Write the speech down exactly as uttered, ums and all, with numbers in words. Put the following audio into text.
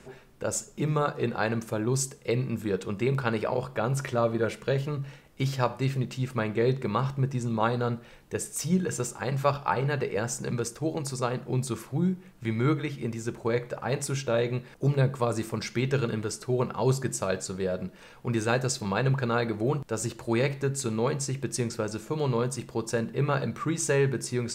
das immer in einem Verlust enden wird. Und dem kann ich auch ganz klar widersprechen. Ich habe definitiv mein Geld gemacht mit diesen Minern. Das Ziel ist es einfach, einer der ersten Investoren zu sein und so früh wie möglich in diese Projekte einzusteigen, um dann quasi von späteren Investoren ausgezahlt zu werden. Und ihr seid das von meinem Kanal gewohnt, dass ich Projekte zu neunzig bzw. fünfundneunzig Prozent immer im Presale bzw.